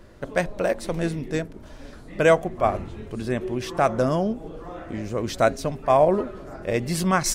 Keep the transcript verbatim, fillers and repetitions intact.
É perplexo, ao mesmo tempo preocupado. Por exemplo, o Estadão, o Estado de São Paulo, é, desmascara